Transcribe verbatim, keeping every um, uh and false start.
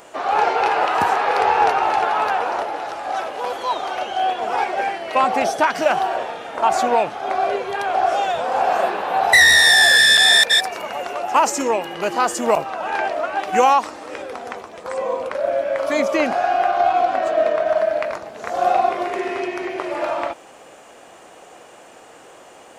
Advantage tackler. Asturov. Asturov, but Asturov. You are fifteen.